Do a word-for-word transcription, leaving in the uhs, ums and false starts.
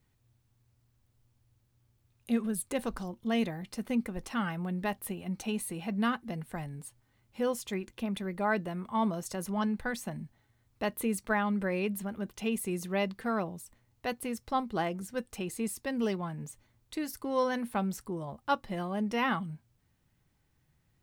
It was difficult later to think of a time when Betsy and Tacy had not been friends. Hill Street came to regard them almost as one person. Betsy's brown braids went with Tacy's red curls, Betsy's plump legs with Tacy's spindly ones, to school and from school, uphill and down.